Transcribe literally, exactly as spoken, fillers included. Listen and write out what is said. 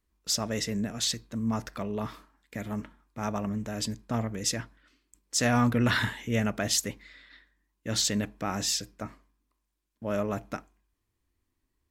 Savi sinne olisi sitten matkalla, kerran päävalmentaja sinne tarvisi. Ja se on kyllä hieno pesti, jos sinne pääsisi, että voi olla, että